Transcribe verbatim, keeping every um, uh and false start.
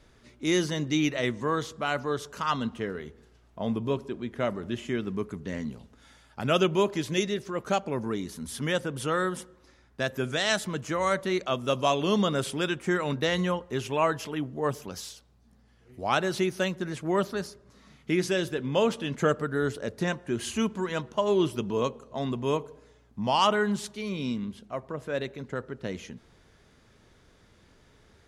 is indeed a verse-by-verse commentary on the book that we cover this year, the book of Daniel. Another book is needed for a couple of reasons. Smith observes that the vast majority of the voluminous literature on Daniel is largely worthless. Why does he think that it's worthless? He says that most interpreters attempt to superimpose the book on the book modern schemes of prophetic interpretation.